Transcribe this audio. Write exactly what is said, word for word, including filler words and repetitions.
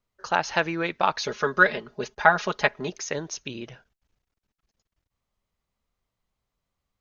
class heavyweight boxer from Britain with powerful techniques and speed.